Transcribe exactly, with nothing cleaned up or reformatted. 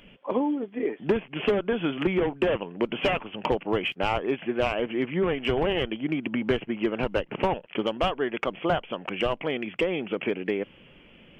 Who is this? This, sir, this is Leo Devlin with the Sackleson Corporation. Now, it's, now if, if you ain't Joanne, then you need to be best be giving her back the phone, because I'm about ready to come slap something, because y'all playing these games up here today.